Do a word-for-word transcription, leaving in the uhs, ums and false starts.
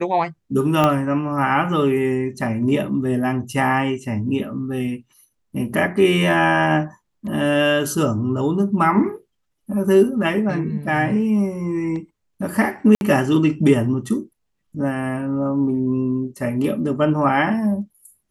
đúng không anh? Đúng rồi, văn hóa rồi, trải nghiệm về làng chài, trải nghiệm về các cái à, à, xưởng nấu nước mắm, các thứ đấy là những cái Ừm, nó khác với cả du lịch biển một chút, là, là mình trải nghiệm được văn hóa